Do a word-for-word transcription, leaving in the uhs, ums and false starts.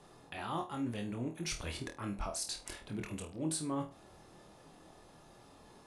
R-Anwendungen entsprechend anpasst, damit unser Wohnzimmer